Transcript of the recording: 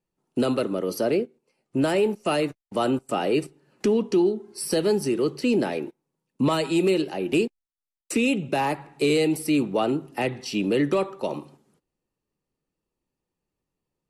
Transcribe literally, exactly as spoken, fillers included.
Number మరోసారి nine five one five two two seven zero three nine. మా email ID feedback AMC one at Gmail dot com.